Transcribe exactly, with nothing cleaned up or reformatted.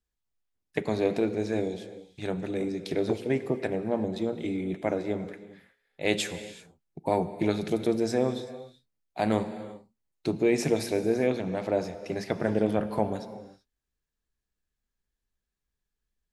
Te concedo tres deseos. Y el hombre le dice, quiero ser rico, tener una mansión y vivir para siempre. Hecho. Wow. ¿Y los otros dos deseos? Ah, no. Tú pediste los tres deseos en una frase. Tienes que aprender a usar comas.